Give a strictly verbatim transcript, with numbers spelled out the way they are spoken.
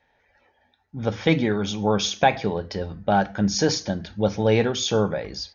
The figures were speculative but consistent with later surveys.